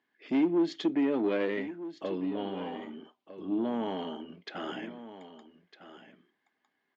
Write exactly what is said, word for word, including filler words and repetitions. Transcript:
He was to be away a long, long time.